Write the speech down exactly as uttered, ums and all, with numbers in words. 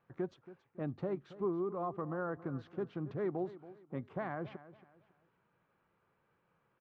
and takes food off Americans' kitchen tables and cash